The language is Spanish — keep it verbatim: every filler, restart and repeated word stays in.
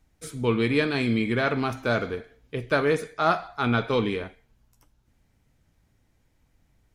volverían a emigrar más tarde, esta vez a Anatolia.